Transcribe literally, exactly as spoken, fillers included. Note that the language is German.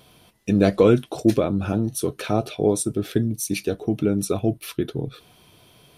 In der Goldgrube am Hang zur Karthause befindet sich der Koblenzer Hauptfriedhof.